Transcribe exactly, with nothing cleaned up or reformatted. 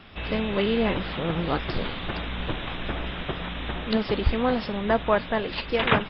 Been waiting for lucky. Nos dirigimos a la segunda puerta a la izquierda.